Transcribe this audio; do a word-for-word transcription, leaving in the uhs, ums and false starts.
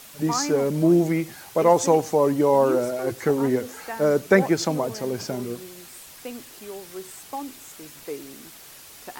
this uh, movie, but also for your uh, career. Uh, thank you so much, Alessandro. Think your response has been to